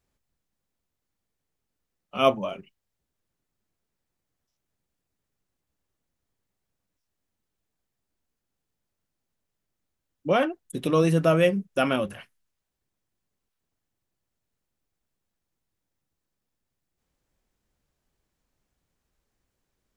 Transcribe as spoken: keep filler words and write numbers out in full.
Ah, bueno. Bueno, si tú lo dices está bien, dame otra.